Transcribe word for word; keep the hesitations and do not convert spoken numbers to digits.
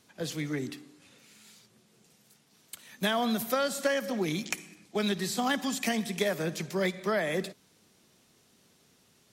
as we read. Now, on the first day of the week, when the disciples came together to break bread,